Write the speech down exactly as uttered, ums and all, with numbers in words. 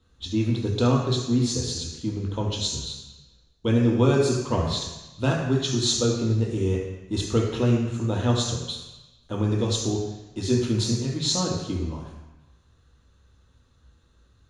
to even to the darkest recesses of human consciousness, when in the words of Christ, that which was spoken in the ear is proclaimed from the housetops, and when the gospel is influencing every side of human life.